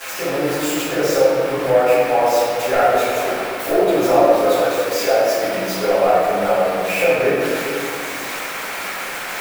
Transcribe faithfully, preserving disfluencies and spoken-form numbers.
Tem uma suspensão do norte nosso de áreas de outros altos das mais especiais, seguidos pela marca não chambrei.